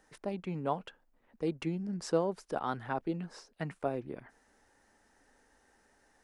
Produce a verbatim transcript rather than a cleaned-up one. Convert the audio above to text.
If they do not, they doom themselves to unhappiness and failure.